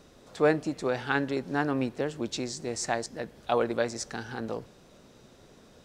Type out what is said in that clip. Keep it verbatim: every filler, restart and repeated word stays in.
twenty to one hundred nanometers, which is the size that our devices can handle.